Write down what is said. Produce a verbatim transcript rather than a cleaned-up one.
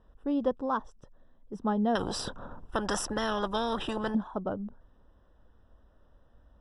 Freed at last is my nose from the smell of all human hubbub.